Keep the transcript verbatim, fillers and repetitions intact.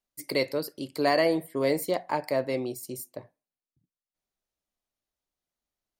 discretos y clara influencia academicista.